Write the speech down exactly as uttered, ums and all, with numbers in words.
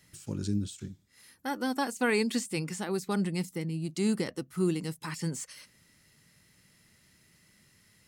for this industry. That, that, that's very interesting, because I was wondering if then you do get the pooling of patents.